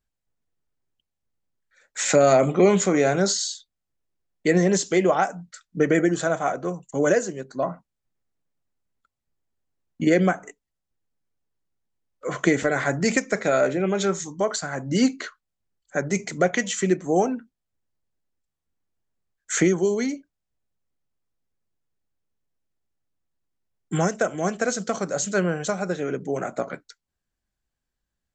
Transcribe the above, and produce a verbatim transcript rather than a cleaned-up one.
فام جوين فور يانس. يعني يانس باقي له عقد، باقي له سنه في عقده، فهو لازم يطلع. يا اما اوكي، فانا هديك انت كجنرال مانجر في البوكس، هديك هديك باكج فيليب فون، في روي. ما هو انت ما هو انت لازم تاخد، اصل انت مش هتاخد حد غير فيليب فون اعتقد.